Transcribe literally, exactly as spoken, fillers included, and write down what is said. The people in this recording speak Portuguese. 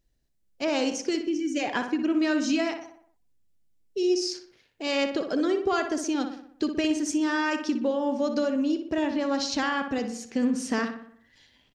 É isso que eu quis dizer. A fibromialgia, isso. É, tu- não importa assim, ó. Tu pensa assim, ai, que bom, vou dormir para relaxar, para descansar.